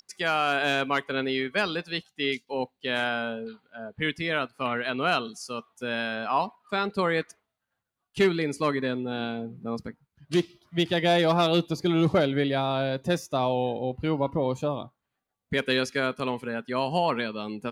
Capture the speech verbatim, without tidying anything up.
eh, marknaden är ju väldigt viktig och eh, prioriterad för N H L. Så att, eh, ja, Fantorget, kul inslag i den, eh, den aspekten. Vil- vilka grejer här ute skulle du själv vilja testa och, och prova på att köra? Peter, jag ska tala om för dig att jag har redan testat